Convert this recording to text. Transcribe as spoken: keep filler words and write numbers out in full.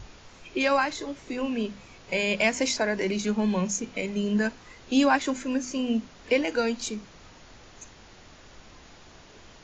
E eu acho um filme, é, essa história deles de romance é linda. E eu acho um filme, assim, elegante.